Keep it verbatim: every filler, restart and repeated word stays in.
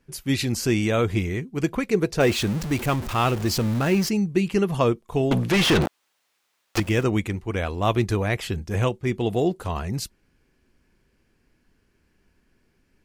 It's Vision C E O here with a quick invitation to become part of this amazing beacon of hope called Vision. Together we can put our love into action to help people of all kinds